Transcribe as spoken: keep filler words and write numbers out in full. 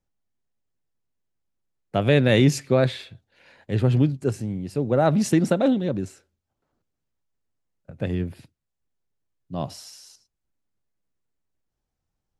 Tá vendo? É isso que eu acho. A gente gosta muito, assim, se eu gravo isso aí, não sai mais na minha cabeça. É terrível. Nossa.